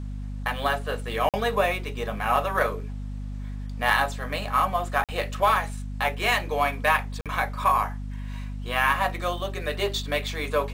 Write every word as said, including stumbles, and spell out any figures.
unless it's the only way to get them out of the road. Now, as for me, I almost got hit twice, again going back to my car. Yeah, I had to go look in the ditch to make sure he's okay.